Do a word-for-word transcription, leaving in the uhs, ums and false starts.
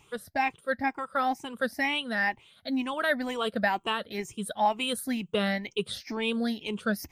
respect for Tucker Carlson for saying that. And you know what I really like about that is he's obviously been extremely introspective